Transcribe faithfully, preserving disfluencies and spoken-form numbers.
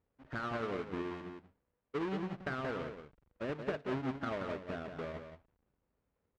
Power, dude. eighty power. I've got eighty power like that, bro.